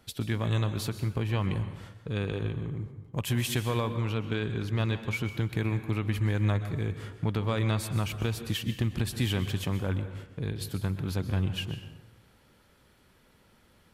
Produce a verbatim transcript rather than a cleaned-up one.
studiowania na wysokim poziomie. Oczywiście wolałbym, żeby zmiany poszły w tym kierunku, żebyśmy jednak budowali nas, nasz prestiż i tym prestiżem przyciągali studentów zagranicznych.